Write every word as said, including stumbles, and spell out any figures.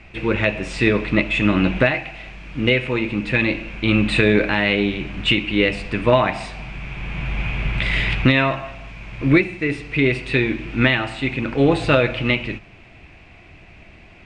would have the seal connection on the back, and therefore you can turn it into a G P S device. Now with this P S two mouse you can also connect it